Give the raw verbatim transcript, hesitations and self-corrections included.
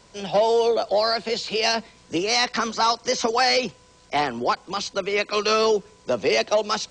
hole orifice here. The air comes out this way. And what must the vehicle do? The vehicle must